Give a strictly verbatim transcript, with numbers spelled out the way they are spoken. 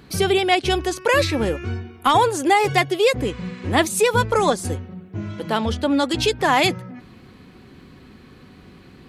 все время о чем-то спрашиваю, а он знает ответы на все вопросы, потому что много читает.